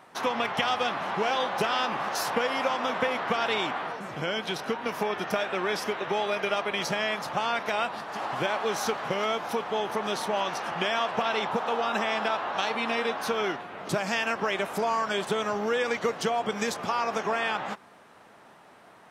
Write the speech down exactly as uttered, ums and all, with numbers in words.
McGovern, well done. Speed on the big buddy. Hearn just couldn't afford to take the risk that the ball ended up in his hands. Parker, that was superb football from the Swans. Now Buddy put the one hand up, maybe needed two. To Hannebery, to Florin, who's doing a really good job in this part of the ground.